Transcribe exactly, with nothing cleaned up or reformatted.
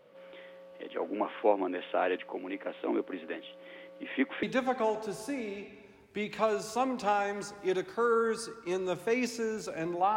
é, de alguma forma nessa área de comunicação, meu presidente. E fico It's difficult to see because sometimes it occurs in the faces and lives